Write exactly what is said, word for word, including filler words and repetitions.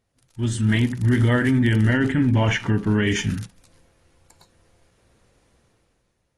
was made regarding the American Bosch Corporation.